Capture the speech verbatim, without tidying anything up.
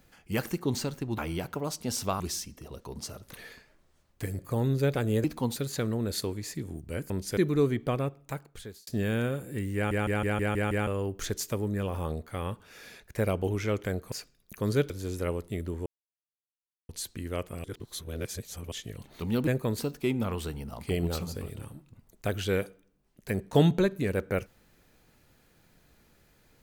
Jak ty koncerty budou a jak vlastně s vámi visí tyhle koncerty? Ten koncert ani jeden koncert se mnou nesouvisí vůbec. Koncerty budou vypadat tak přesně, jak já, já, já, já, já představu měla Hanka, která bohužel ten koncert ze zdravotních důvodů zpívat a to měl být ten koncert k jejím narozeninám. K jejím narozeninám. Takže ten kompletní repertoár